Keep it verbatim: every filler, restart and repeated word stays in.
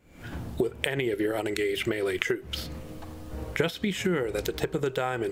with any of your unengaged melee troops. Just be sure that the tip of the diamond